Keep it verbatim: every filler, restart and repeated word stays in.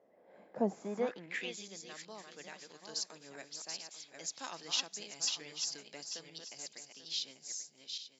Consider increasing the number of product photos on your website as part of the shopping experience to better meet expectations.